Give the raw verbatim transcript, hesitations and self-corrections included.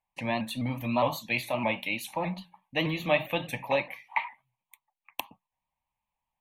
command to move the mouse based on my gaze point, then use my foot to click.